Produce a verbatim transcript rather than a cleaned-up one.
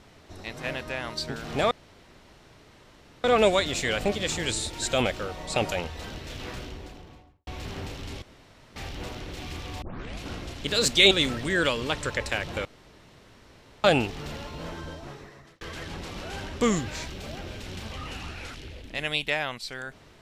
Antenna down, sir. No, I don't know what you shoot. I think you just shoot his stomach or something. He does gain a weird electric attack, though. One. Boosh. Enemy down, sir.